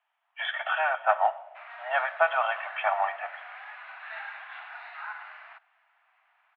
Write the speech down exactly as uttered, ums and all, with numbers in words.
Jusque très récemment, il n'y avait pas de règle clairement établie.